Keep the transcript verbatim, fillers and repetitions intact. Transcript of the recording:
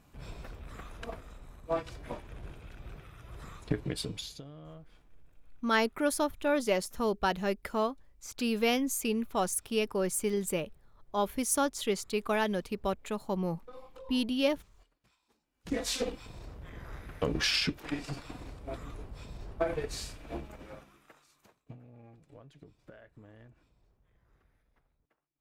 Give me some stuff. মাইক্ৰ'ছফ্টৰ জ্যেষ্ঠ উপাধ্যক্ষ Steven চিনফস্কিয়ে কৈছিল যে অফিচত সৃষ্টি কৰা নথিপত্ৰসমূহ PDF Oh shoot. I want to go back, man.